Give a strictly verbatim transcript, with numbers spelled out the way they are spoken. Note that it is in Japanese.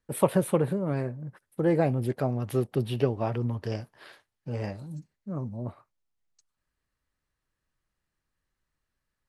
それ、それ、えーそれ以外の時間はずっと授業があるので、えーあの、